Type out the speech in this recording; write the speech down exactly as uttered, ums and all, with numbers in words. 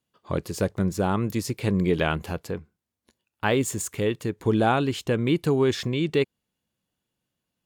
Heute sagt man Samen, die sie kennengelernt hatte. Eiseskälte, Polarlichter, meterhohe Schneedecken.